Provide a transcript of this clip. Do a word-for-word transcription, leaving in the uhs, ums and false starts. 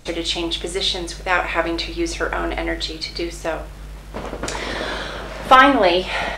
her to change positions without having to use her own energy to do so. Finally,